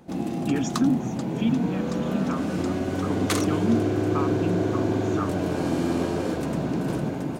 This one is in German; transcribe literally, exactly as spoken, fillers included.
Erstens, vielen herzlichen Dank an die Kommission, an den Kommissar.